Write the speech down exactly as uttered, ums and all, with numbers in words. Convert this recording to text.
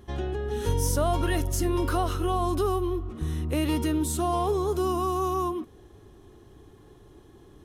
Sabrettim, kahroldum, eridim, soldum.